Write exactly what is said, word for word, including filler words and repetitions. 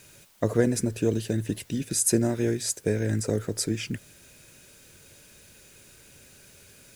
Auch wenn es natürlich ein fiktives Szenario ist, wäre ein solcher Zwischenfall